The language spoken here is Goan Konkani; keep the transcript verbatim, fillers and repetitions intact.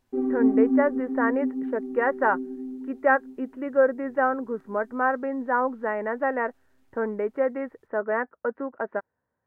थंडेच्याच दिसांनीच शक्य आसा, कित्याक इतली गर्दी जावन घुस्मटमार बीन जावंक जायना जाल्यार थंडेचे दीस सगळ्यांक अचूक आसा.